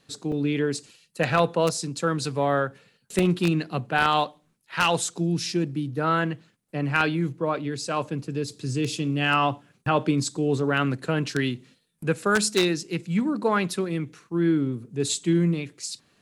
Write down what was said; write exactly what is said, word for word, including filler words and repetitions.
school leaders to help us in terms of our thinking about how school should be done and how you've brought yourself into this position now, helping schools around the country. The first is, if you were going to improve the student experience